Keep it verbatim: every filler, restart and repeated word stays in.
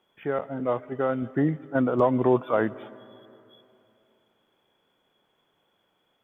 Asia and Africa in fields and along roadsides.